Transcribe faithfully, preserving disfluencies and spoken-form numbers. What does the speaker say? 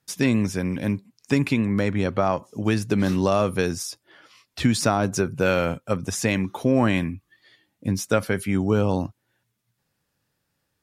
things and, and thinking maybe about wisdom and love as two sides of the of the same coin and stuff, if you will.